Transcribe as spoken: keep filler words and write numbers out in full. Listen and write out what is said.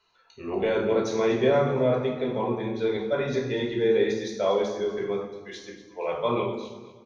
lugejad muretsema ei pea, kuna artikkel polnud ilmselgelt päris ja keegi veel Eestis taolist idufirmat püsti pole pannud.